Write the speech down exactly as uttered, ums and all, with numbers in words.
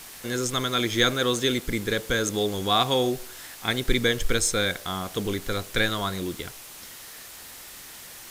Nezaznamenali žiadne rozdiely pri drepe s voľnou váhou, ani pri bench presse a to boli teda trénovaní ľudia.